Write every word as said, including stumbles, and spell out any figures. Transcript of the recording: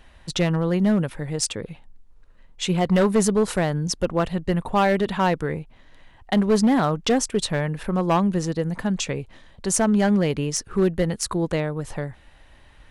is generally known of her history. She had no visible friends but what had been acquired at Highbury, and was now just returned from a long visit in the country to some young ladies who had been at school there with her.